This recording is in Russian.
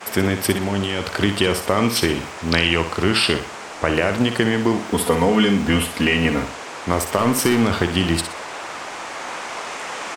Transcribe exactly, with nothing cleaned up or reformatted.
торжественной церемонии открытия станции на ее крыше полярниками был установлен бюст Ленина. На станции находились